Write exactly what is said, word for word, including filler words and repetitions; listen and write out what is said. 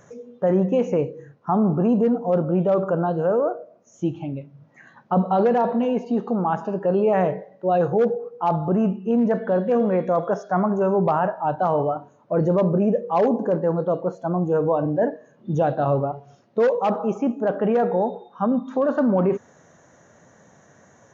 तरीके से हम ब्रीद इन और ब्रीद आउट करना जो है वो सीखेंगे। अब अगर आपने इस चीज़ को मास्टर कर लिया है तो आई होप आप ब्रीद इन जब करते होंगे तो आपका स्टमक जो है वो बाहर आता होगा, और जब आप ब्रीद आउट करते होंगे तो आपका स्टमक जो है वो अंदर जाता होगा। तो अब इसी प्रक्रिया को हम थोड़ा सा मॉडिफाई